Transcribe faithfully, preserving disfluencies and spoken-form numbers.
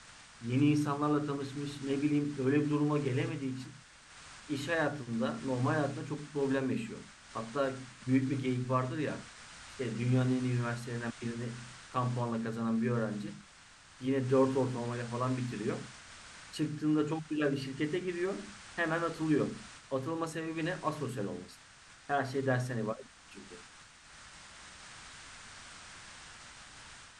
yeni insanlarla tanışmış, ne bileyim öyle bir duruma gelemediği için iş hayatında, normal hayatında çok problem yaşıyor. Hatta büyük bir geyik vardır ya, işte dünyanın en iyi üniversitelerinden birini tam puanla kazanan bir öğrenci yine dört ortalamayla falan bitiriyor. Çıktığında çok güzel bir şirkete giriyor, hemen atılıyor. Atılma sebebi ne? Asosyal olması. Her şey dersten ibaret çünkü.